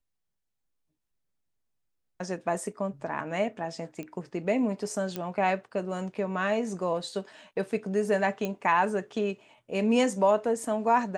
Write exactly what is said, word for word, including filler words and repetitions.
A gente vai se encontrar, né, para a gente curtir bem muito o São João, que é a época do ano que eu mais gosto. Eu fico dizendo aqui em casa que eh, minhas botas são guardadas